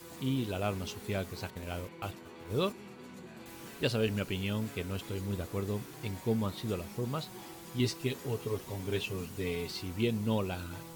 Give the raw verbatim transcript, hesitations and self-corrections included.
y la alarma social que se ha generado a su alrededor. Ya sabéis mi opinión, que no estoy muy de acuerdo en cómo han sido las formas, y es que otros congresos de, si bien no la